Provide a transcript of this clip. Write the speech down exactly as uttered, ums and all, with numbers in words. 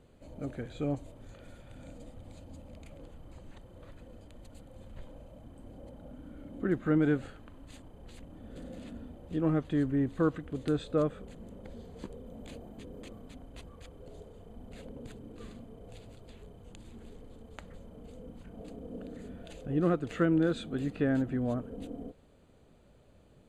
Okay, so pretty primitive. You don't have to be perfect with this stuff. You don't have to trim this, but you can if you want.